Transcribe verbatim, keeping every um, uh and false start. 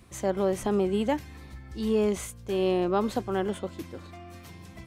hacerlo de esa medida y este vamos a poner los ojitos.